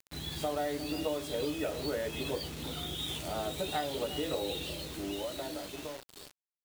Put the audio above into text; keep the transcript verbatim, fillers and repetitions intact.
Sau đây chúng tôi sẽ hướng dẫn về kỹ thuật à, thức ăn và chế độ của trang trại chúng tôi.